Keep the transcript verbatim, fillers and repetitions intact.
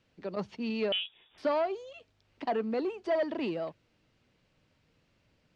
Conocido. Soy Carmelita del Río.